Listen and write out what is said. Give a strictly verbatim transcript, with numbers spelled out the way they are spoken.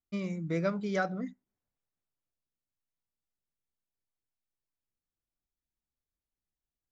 बेगम की याद में।